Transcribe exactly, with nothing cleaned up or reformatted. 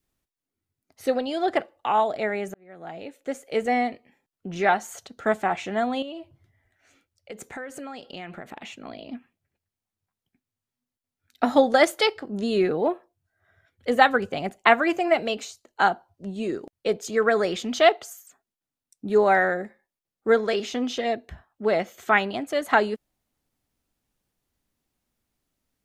So when you look at all areas of your life, this isn't just professionally, it's personally and professionally. A holistic view is everything. It's everything that makes up you. It's your relationships, your relationship with finances, how you